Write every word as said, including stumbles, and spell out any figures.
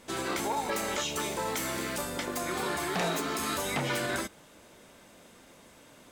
Любовнички, любовь, тише.